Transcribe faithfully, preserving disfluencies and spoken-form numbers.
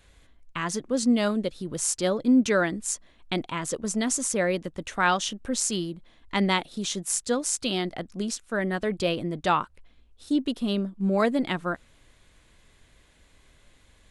As it was known that he was still in durance, and as it was necessary that the trial should proceed, and that he should still stand at least for another day in the dock, he became more than ever